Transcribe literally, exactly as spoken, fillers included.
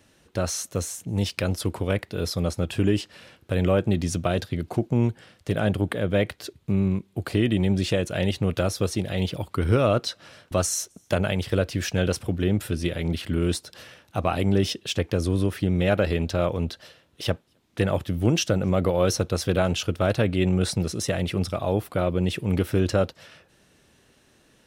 dass das nicht ganz so korrekt ist und dass natürlich bei den Leuten, die diese Beiträge gucken, den Eindruck erweckt, okay, die nehmen sich ja jetzt eigentlich nur das, was ihnen eigentlich auch gehört, was dann eigentlich relativ schnell das Problem für sie eigentlich löst. Aber eigentlich steckt da so, so viel mehr dahinter und ich habe denen auch den Wunsch dann immer geäußert, dass wir da einen Schritt weiter gehen müssen. Das ist ja eigentlich unsere Aufgabe, nicht ungefiltert